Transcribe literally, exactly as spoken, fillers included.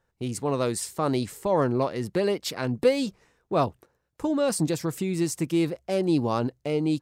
He's one of those funny foreign lot is Bilic. And B, well, Paul Merson just refuses to give anyone any